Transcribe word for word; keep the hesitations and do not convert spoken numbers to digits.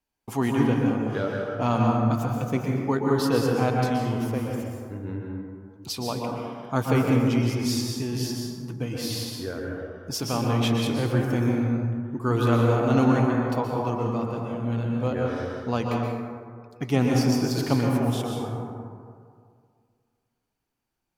Before you do that, though, yeah. um, I, th- I think where, where it says add to your faith. Mm-hmm. So, like, our faith in Jesus is the base. Yeah. It's the foundation. So everything grows out of that. And I know we're going to talk a little bit about that in a minute, but yeah. like, again, this is this is coming full circle.